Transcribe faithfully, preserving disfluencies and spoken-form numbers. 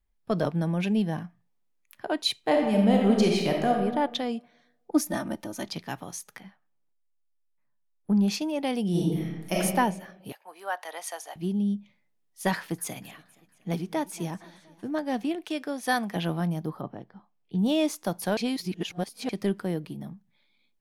podobno możliwa. Choć pewnie my, ludzie światowi, raczej uznamy to za ciekawostkę. Uniesienie religijne, ekstaza, jak mówiła Teresa Zavilli, zachwycenia. Lewitacja wymaga wielkiego zaangażowania duchowego. I nie jest to coś, co się tylko joginom.